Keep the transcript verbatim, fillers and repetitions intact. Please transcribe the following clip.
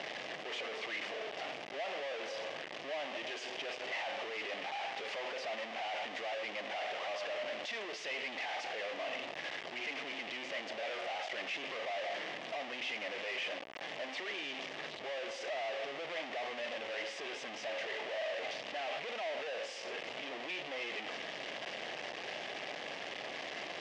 were sort of threefold. One was, one, to just, just have great impact, to focus on impact and driving impact across government. Two was saving taxpayer money. We think we can do things better, faster, and cheaper by unleashing innovation. And three was uh, delivering government in a very citizen-centric way. Now, given all this, you know, we've made